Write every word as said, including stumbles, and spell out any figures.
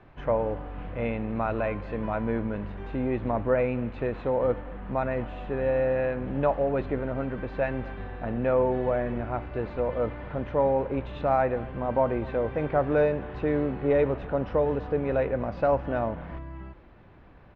control in my legs, in my movement, to use my brain to sort of manage uh, not always giving one hundred percent and know when I have to sort of control each side of my body. So I think I've learned to be able to control the stimulator myself now.